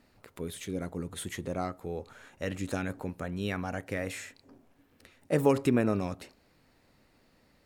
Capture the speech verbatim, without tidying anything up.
che poi succederà quello che succederà con Ergitano e compagnia, Marrakesh, e volti meno noti.